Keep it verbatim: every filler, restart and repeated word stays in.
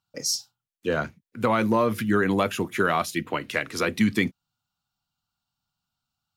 ways. Yeah. Though I love your intellectual curiosity point, Kent, because I do think